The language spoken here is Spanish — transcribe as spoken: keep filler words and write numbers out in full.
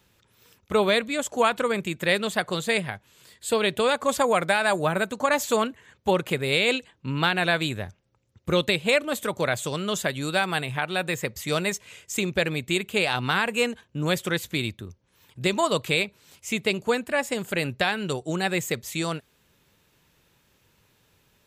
Proverbios cuatro veintitrés nos aconseja, sobre toda cosa guardada, guarda tu corazón, porque de él mana la vida. Proteger nuestro corazón nos ayuda a manejar las decepciones sin permitir que amarguen nuestro espíritu. De modo que, si te encuentras enfrentando una decepción